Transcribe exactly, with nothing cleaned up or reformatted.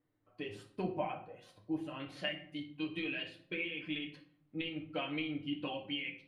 tubadest, kus on sätitud üles peeglid ning ka mingid objektid.